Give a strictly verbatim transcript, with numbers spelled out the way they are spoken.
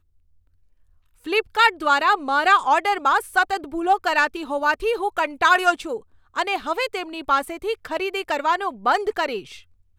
Flipkart દ્વારા મારા ઓર્ડરમાં સતત ભૂલો કરાતી હોવાથી હું કંટાળ્યો છું અને હવે તેમની પાસેથી ખરીદી કરવાનું બંધ કરીશ.